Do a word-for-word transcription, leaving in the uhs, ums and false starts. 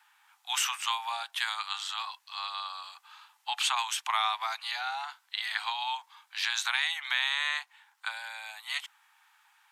usudzovať z e, obsahu správania jeho, že zrejme e, niečo